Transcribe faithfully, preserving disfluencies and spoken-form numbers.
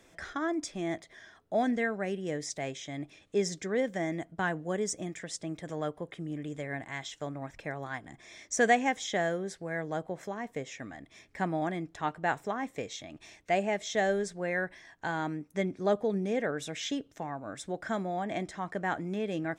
Content on their radio station is driven by what is interesting to the local community there in Asheville, North Carolina. So they have shows where local fly fishermen come on and talk about fly fishing. They have shows where um, the local knitters or sheep farmers will come on and talk about knitting, or